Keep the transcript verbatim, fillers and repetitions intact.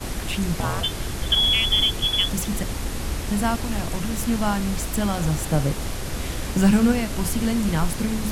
Akční plán tisíce. Nezákonné odlesňování zcela zastavit. Zahrnuje posílení nástrojů